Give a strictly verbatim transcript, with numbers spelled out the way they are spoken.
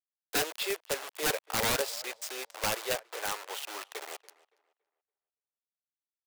تٔمۍ چھِ film fair awards سۭتۍ سۭتۍ واریاہ انعام وصوٗل کٔرمٕتۍ